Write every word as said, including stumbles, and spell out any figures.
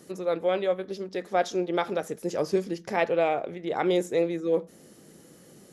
und so, dann wollen die auch wirklich mit dir quatschen. Die machen das jetzt nicht aus Höflichkeit oder wie die Amis irgendwie so